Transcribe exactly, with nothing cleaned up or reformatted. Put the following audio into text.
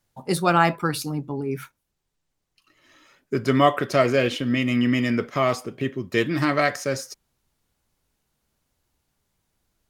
is what I personally believe. The democratization, meaning you mean in the past that people didn't have access to